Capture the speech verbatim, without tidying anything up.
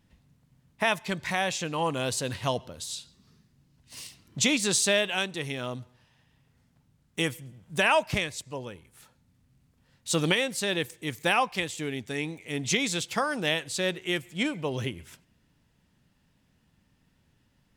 have compassion on us and help us. Jesus said unto him, if thou canst believe. So the man said, if, if thou canst do anything, and Jesus turned that and said, if you believe.